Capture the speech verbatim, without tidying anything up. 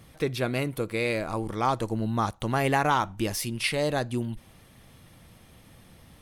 atteggiamento che ha urlato come un matto, ma è la rabbia sincera di un